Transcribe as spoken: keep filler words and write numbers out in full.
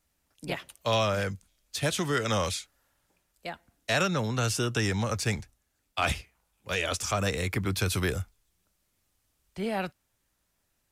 Ja. Og øh, tatovørerne også. Ja. Er der nogen, der har siddet derhjemme og tænkt, ej, hvor er jeg også træt af, at jeg ikke kan blive tatoveret? Det er der.